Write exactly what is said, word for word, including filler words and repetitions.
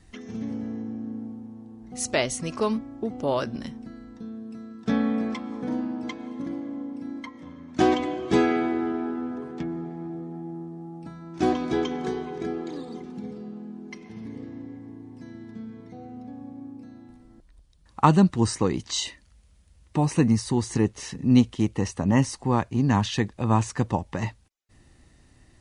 S pesnikom u podne. Adam Puslović. Posljednji susret Nikite Staneskua i našeg Vaska Pope.